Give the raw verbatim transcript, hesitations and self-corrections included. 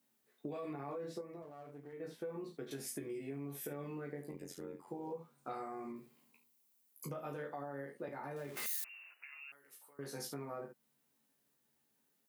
well knowledge on a lot of the greatest films, but just the medium of film, like, I think it's really cool. Um, but other art, like, I like art, of course. I spend a lot of